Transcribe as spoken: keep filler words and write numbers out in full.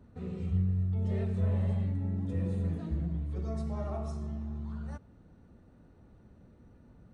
Different, different. Foot long squat ups.